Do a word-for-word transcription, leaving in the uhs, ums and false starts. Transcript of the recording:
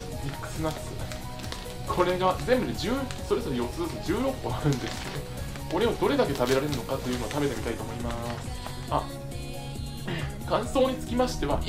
ミックスナッツ、これが全部でじゅうそれぞれよっつずつじゅうろっこあるんですけど、これをどれだけ食べられるのかというのを食べてみたいと思います。あ、感想につきましては